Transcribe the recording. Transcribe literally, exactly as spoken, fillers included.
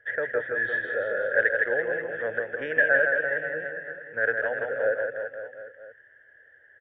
Stel dat we dus uh, elektronen van de ene uiteinde naar het andere uiteinde.